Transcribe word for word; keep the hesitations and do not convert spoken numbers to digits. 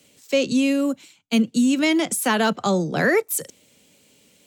fit you, and even set up alerts